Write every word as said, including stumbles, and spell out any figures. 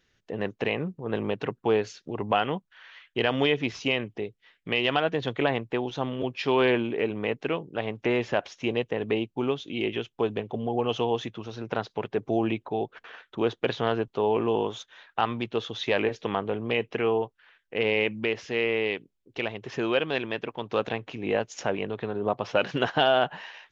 en el tren o en el metro, pues, urbano, y era muy eficiente. Me llama la atención que la gente usa mucho el, el metro, la gente se abstiene de tener vehículos y ellos pues ven con muy buenos ojos si tú usas el transporte público, tú ves personas de todos los ámbitos sociales tomando el metro, eh, ves eh, que la gente se duerme en el metro con toda tranquilidad, sabiendo que no les va a pasar nada.